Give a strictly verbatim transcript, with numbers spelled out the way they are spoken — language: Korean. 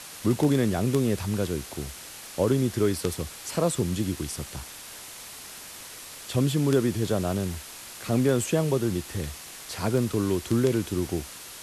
물고기는 양동이에 담가져 있고 얼음이 들어있어서 살아서 움직이고 있었다. 점심 무렵이 되자 나는 강변 수양버들 밑에 작은 돌로 둘레를 두르고